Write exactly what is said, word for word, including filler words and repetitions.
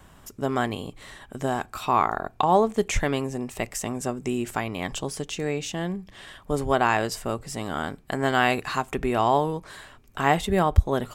the money, the car, all of the trimmings and fixings of the financial situation was what I was focusing on. And then I have to be all, I have to be all political